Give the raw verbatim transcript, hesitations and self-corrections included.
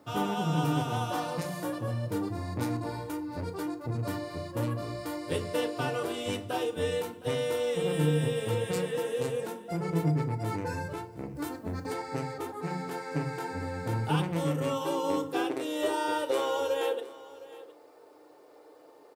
Vente palomita y vente.